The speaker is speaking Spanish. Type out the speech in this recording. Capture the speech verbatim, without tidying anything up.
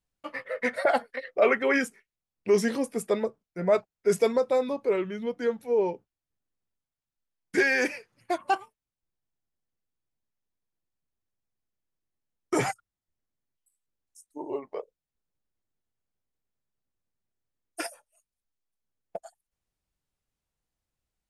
A lo que voy es, los hijos te están, ma- te, ma- te están matando, pero al mismo tiempo, sí, es tu culpa.